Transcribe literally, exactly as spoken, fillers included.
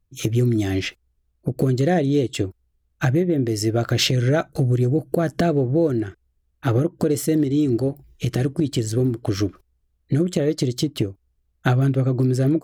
eby'omu nyanja. Okwongyera ahari ekyo, abeebembezi bakasherura oburyo bw'okukwata abo boona abarikukoresa emiringo etarikwikirizibwa omu kujuba. N'obu kiraba kiri kityo, abantu bakagumizamu